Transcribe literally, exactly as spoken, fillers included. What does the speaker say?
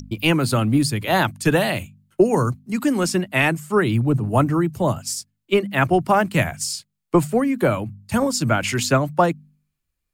the Amazon Music app today. Or you can listen ad-free with Wondery Plus in Apple Podcasts. Before you go, tell us about yourself by